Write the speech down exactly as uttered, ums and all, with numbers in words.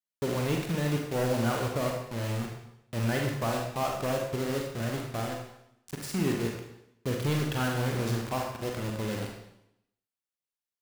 But when eighteen ninety-four went out without rain, and ninety-five, hot, dry, pitiless ninety-five, succeeded it, there came a time when it was impossible to make a living.